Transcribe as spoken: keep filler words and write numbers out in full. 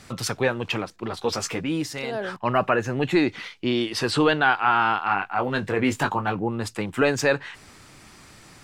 se cuidan mucho las, las cosas que dicen, claro. o no aparecen mucho y, y se suben a, a, a una entrevista con algún este, influencer.